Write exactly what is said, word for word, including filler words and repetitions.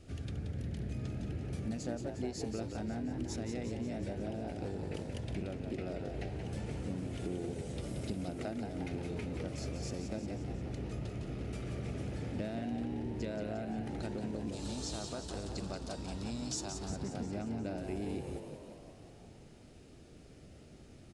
Nah sahabat, di sebelah kanan saya ini adalah pilar-pilar uh, untuk jembatan yang belum terselesaikan ya. Dan jalan Kadondong ini sahabat, uh, jembatan ini sangat panjang dari